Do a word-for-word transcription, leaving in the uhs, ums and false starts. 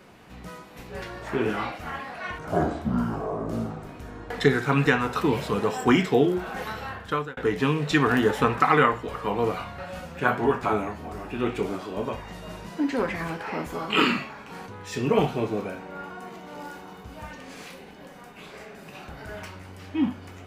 缺牙。这是他们店的特色，叫回头。这要在北京，基本上也算大脸火烧了吧？这还不是大脸火烧，这就是韭菜盒子。那这有啥特色？形状特色呗。嗯。